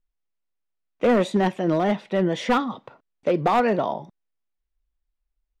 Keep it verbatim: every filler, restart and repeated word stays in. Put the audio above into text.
There's nothing left in the shop. They bought it all.